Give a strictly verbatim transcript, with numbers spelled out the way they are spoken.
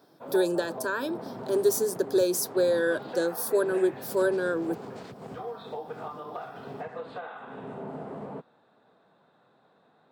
during that time, and this is the place where the foreigner foreigner. Doors open on the left at the sound.